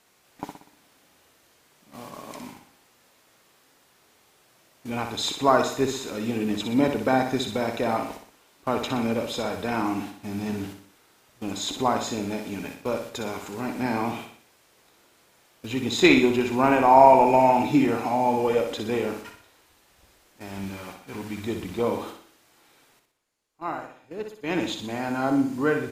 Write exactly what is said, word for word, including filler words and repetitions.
Um, I'm gonna have to splice this uh, unit in. So we may have to back this back out, probably turn that upside down, and then I'm gonna splice in that unit. But uh, for right now, as you can see, you'll just run it all along here, all the way up to there, and uh, it'll be good to go. All right, it's finished, man. I'm ready to